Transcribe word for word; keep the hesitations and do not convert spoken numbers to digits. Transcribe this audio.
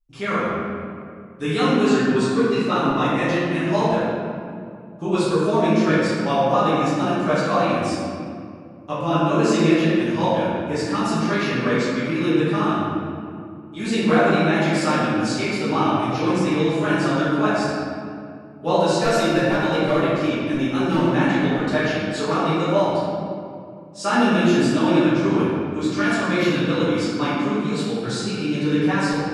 Carol. The young wizard was quickly found by Gadget and Hulka, who was performing tricks while robbing his unimpressed audience. Upon noticing Gadget and Hulka, his concentration breaks, revealing the con. Using gravity magic, Simon escapes the mob and joins the old friends on their quest. While discussing the heavily guarded key and the unknown magical protection surrounding the vault, Simon mentions knowing of a druid whose transformation abilities might prove useful for sneaking into the castle.